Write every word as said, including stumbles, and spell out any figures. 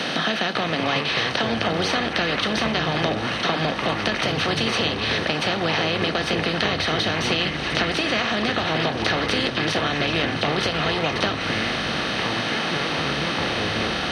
開發一個名為湯普森教育中心嘅項目，項目獲得政府支持，並且會喺美國證券交易所上市。投資者向呢個項目投資五十萬美元，保證可以獲得。